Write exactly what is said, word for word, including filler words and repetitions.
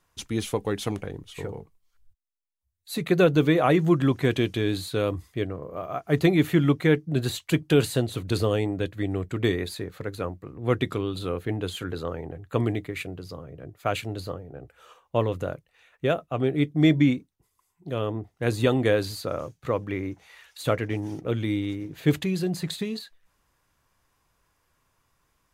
space for quite some time. So. Sure. See, Kedar, the way I would look at it is, um, you know, I think if you look at the stricter sense of design that we know today, say, for example, verticals of industrial design and communication design and fashion design and all of that. Yeah, I mean, it may be um, as young as uh, probably started in early fifties and sixties.